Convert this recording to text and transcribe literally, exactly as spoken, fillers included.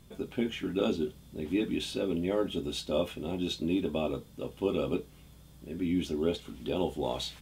The picture does it. They give you seven yards of the stuff, and I just need about a, a foot of it. Maybe use the rest for dental floss.